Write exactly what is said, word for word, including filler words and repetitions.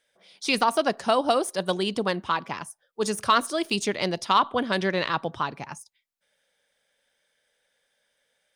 She is also the co-host of the Lead to Win podcast, which is constantly featured in the top one hundred in Apple Podcast.